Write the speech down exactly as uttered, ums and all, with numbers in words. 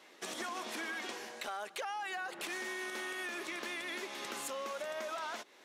よく輝く